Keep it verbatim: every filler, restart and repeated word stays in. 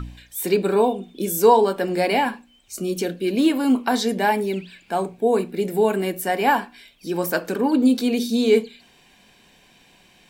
Сребром и золотом горя, с нетерпеливым ожиданием толпой придворные царя, его сотрудники лихие